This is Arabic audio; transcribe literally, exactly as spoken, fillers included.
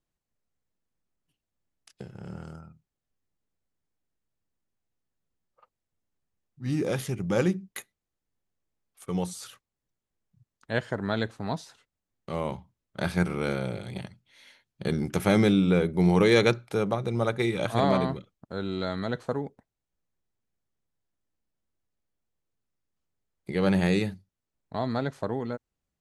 آه، مين آخر ملك في مصر؟ آخر ملك في مصر. اه آخر آه، يعني انت فاهم الجمهورية جت بعد الملكية، آخر ملك اه اه بقى. الملك فاروق. إجابة نهائية. اه الملك فاروق، لا.